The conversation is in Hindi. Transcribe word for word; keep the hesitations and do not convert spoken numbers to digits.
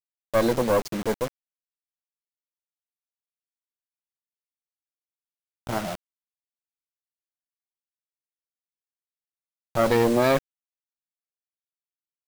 पहले तो बहुत सुनते थे। हाँ। अरे मैं